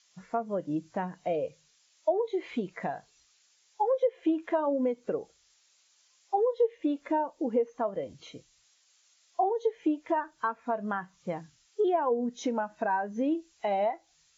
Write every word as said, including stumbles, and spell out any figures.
A favorita é: onde fica? Onde fica o metrô? Onde fica o restaurante? Onde fica a farmácia? E a última frase é: